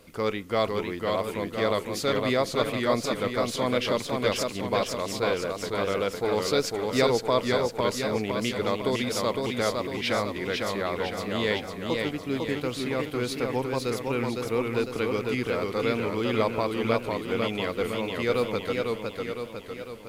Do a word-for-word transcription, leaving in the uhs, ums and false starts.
Cării gardului de la frontiera cu Serbia, traficanții de persoane și-ar putea schimba traseele pe care le folosesc, iar o parte a presiunii migratorii s-ar putea dirija în direcția României. Potrivit lui Peter Siartu, este vorba despre lucrări de pregătire a terenului la patru metri de linia de frontieră pe teritoriul